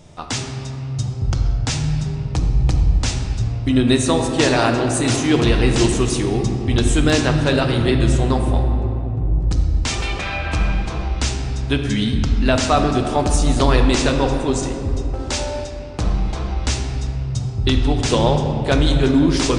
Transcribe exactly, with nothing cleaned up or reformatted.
Ah. Une naissance qu'elle a annoncée sur les réseaux sociaux, une semaine après l'arrivée de son enfant. Depuis, la femme de trente-six ans est métamorphosée. Et pourtant, Camille Delouche